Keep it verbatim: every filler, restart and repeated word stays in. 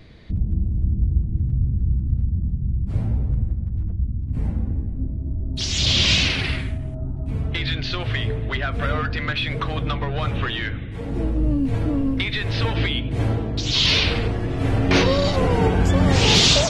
Agent Sophie, we have priority mission code number one for you. Agent Sophie!